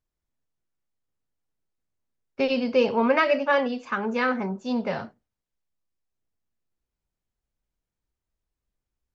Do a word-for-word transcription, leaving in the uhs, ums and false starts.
对对对，我们那个地方离长江很近的。